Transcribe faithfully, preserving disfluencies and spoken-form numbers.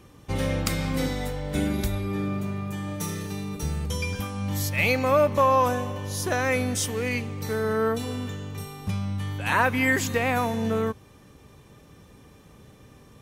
Same old boy, same sweet girl, five years down the road.